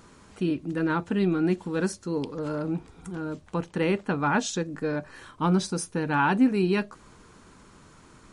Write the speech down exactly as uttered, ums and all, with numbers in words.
da napravimo neku vrstu uh, uh, portreta vašeg, uh, ono što ste radili, iako